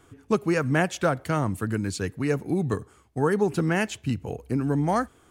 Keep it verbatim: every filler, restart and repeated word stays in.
Look, we have Match dot com, for goodness sake. We have Uber. We're able to match people in remark.